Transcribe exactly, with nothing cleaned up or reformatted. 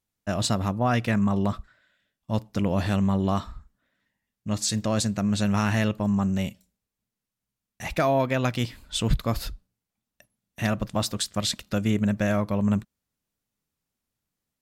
osa vähän vaikeammalla otteluohjelmalla. Notsin toisen tämmöisen vähän helpomman, niin ehkä O G:llakin suht koht helpot vastukset, varsinkin toi viimeinen B O kolme.